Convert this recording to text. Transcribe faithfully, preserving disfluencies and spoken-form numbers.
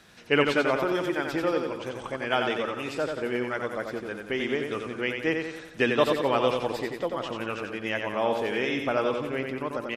El Observatorio Financiero del Consejo General de Economistas prevé una contracción del P I B en dos mil veinte del doce coma dos por ciento, más o menos en línea con la O C D E, y para dos mil veintiuno también